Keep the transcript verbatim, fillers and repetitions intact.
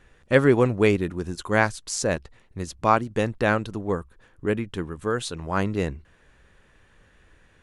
Everyone waited with his grasp set and his body bent down to the work, ready to reverse and wind in.